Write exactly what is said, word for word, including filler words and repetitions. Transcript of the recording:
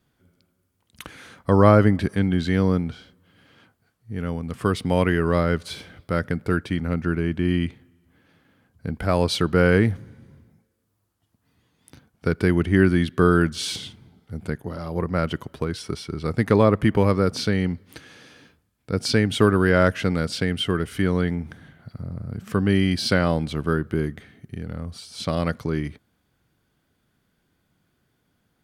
arriving to, in New Zealand, you know, when the first Maori arrived back in thirteen hundred A D in Palliser Bay, that they would hear these birds and think, wow, what a magical place this is. I think a lot of people have that same that same sort of reaction, that same sort of feeling. Uh, for me, sounds are very big, you know, sonically.